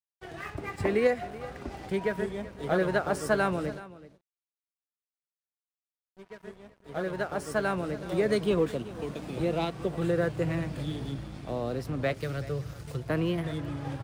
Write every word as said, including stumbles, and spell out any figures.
चलिए ठीक है फिर अलविदा, अस्सलाम वालेकुम। अलविदा, अस्सलाम वालेकुम। ये देखिए होटल, ये रात को खुले रहते हैं और इसमें बैक कैमरा तो खुलता नहीं है।